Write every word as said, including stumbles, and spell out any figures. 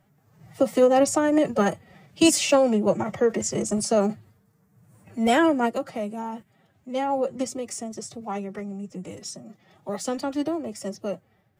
fulfill that assignment, but he's shown me what my purpose is. And so now I'm like, okay, God, now this makes sense as to why you're bringing me through this. And or sometimes it don't make sense, but